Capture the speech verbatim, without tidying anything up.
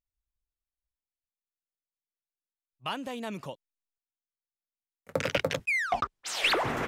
バンダイナムコ。